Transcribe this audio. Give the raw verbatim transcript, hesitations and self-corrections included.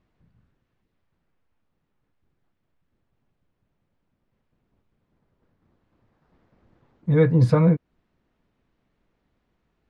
Evet, insanı